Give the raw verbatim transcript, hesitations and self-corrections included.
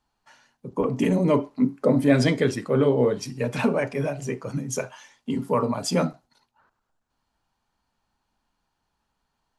Tiene uno confianza en que el psicólogo o el psiquiatra va a quedarse con esa información.